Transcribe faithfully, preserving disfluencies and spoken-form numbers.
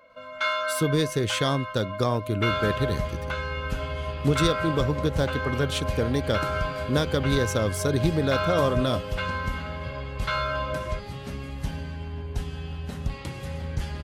सुबह से शाम तक गांव के लोग बैठे रहते थे। मुझे अपनी बहुज्ञता के प्रदर्शित करने का न कभी ऐसा अवसर ही मिला था और न